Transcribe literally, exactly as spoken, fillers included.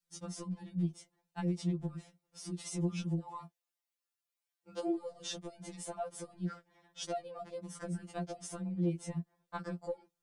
способна любить, а ведь любовь — суть всего живого. Думаю, лучше поинтересоваться у них, что они могли бы сказать о том самом лете, о каком